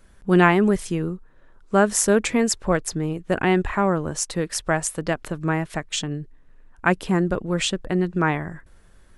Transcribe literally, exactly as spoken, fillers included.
When I am with you, love so transports me that I am powerless to express the depth of my affection. I can but worship and admire.